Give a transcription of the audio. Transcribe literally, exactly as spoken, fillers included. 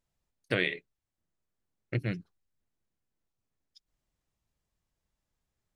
对，嗯哼，